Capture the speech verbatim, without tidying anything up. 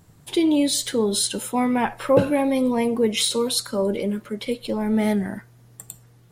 Often use tools to format programming language source code in a particular manner.